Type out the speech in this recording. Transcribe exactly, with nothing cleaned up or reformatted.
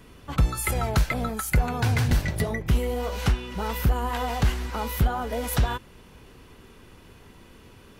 Set in stone, don't kill my vibe. I'm flawless.